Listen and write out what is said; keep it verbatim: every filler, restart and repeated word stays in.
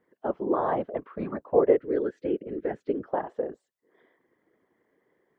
of live and pre-recorded real estate investing classes.